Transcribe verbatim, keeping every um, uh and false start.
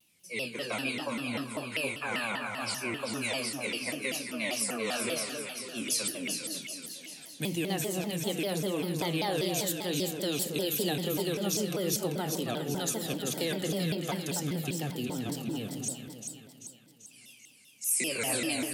veintiuna iniciativas de voluntariado y esos proyectos de filantropía no se pueden compartir algunos ejemplos que han tenido impacto significativo en los niños.